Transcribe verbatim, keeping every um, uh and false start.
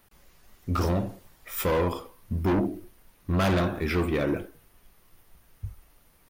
Grand, fort, beau, malin et jovial.